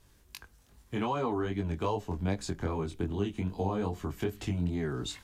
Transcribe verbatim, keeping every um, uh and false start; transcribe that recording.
An oil rig in the Gulf of Mexico has been leaking oil for fifteen years.